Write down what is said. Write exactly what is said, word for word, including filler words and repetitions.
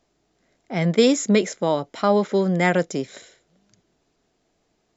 and this makes for a powerful narrative